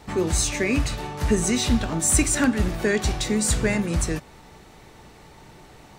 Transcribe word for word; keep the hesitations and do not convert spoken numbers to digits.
Quill Street, positioned on six hundred thirty-two square metres.